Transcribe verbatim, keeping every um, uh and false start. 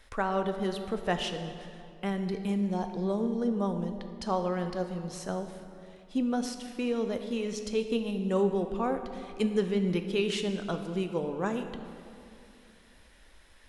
proud of his profession, and in that lonely moment tolerant of himself, he must feel that he is taking a noble part in the vindication of legal right.